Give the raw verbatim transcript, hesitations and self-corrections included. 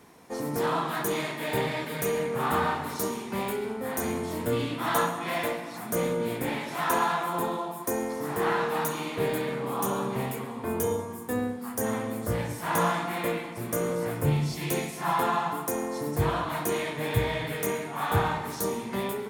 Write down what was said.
진정한 예배를 받으시네. 나는 주님 앞에 참된 예배자로 살아가기를 원해요. 하나님 세상을 두 살피시사 진정한 예배를 받으시네.